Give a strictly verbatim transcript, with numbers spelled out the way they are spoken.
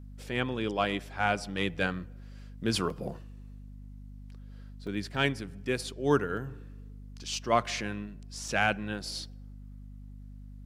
family life has made them miserable. So these kinds of disorder, destruction, sadness,